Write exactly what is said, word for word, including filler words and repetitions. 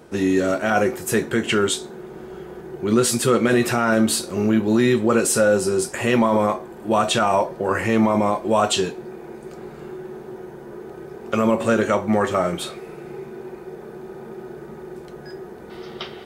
the uh, attic to take pictures. We listen to it many times, and we believe what it says is, "Hey mama, watch out," or "Hey mama, watch it." And I'm going to play it a couple more times.